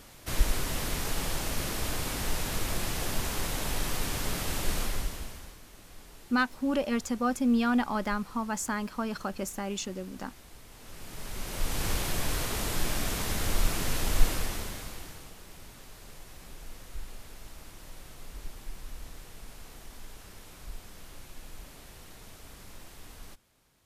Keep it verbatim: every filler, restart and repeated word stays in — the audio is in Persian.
مقهور ارتباط میان آدم‌ها و سنگ‌های خاکستری شده بودم.